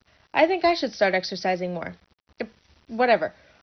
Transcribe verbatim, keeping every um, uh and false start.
I think I should start exercising more. Whatever.